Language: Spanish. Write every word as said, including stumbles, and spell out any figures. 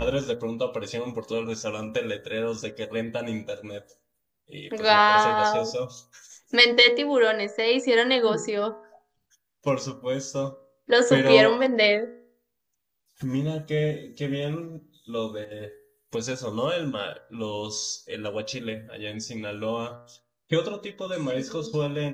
madres de pronto aparecieron por todo el restaurante letreros de que rentan internet. Y pues me parece Guau. gracioso. Mente de tiburones, ¿eh? Hicieron negocio. Por supuesto. Lo supieron Pero vender. mira qué, qué bien lo de, pues eso, ¿no? El ma- los, el aguachile allá en Sinaloa. ¿Qué otro tipo de mariscos Sí. suelen